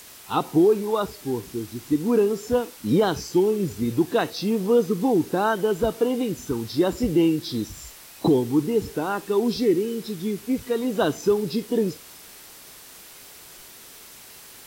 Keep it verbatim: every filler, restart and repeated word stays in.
apoio às forças de segurança e ações educativas voltadas à prevenção de acidentes, como destaca o gerente de fiscalização de transporte.